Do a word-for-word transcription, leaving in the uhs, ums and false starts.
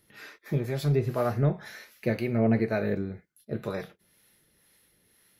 Elecciones anticipadas no, que aquí me van a quitar el, el poder.